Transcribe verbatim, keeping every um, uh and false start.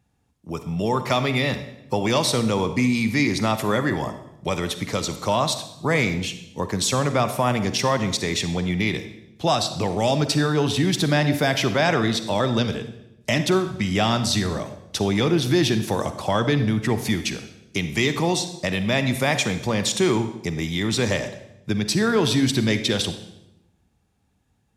with more coming in. But we also know a B E V is not for everyone, whether it's because of cost, range, or concern about finding a charging station when you need it. Plus, the raw materials used to manufacture batteries are limited. Enter Beyond Zero, Toyota's vision for a carbon-neutral future. In vehicles and in manufacturing plants too, in the years ahead. The materials used to make just